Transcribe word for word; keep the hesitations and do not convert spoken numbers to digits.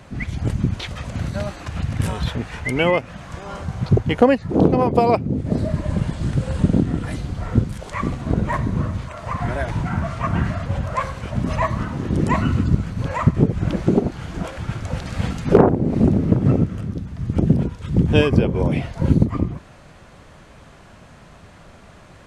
Noah. Noah. You coming? Come on, fella. There's a boy.